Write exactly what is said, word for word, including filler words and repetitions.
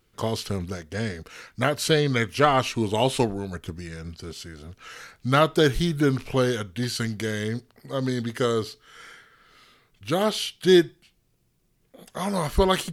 cost him that game. Not saying that Josh, who is also rumored to be in this season, not that he didn't play a decent game. I mean, because Josh did, I don't know, I feel like he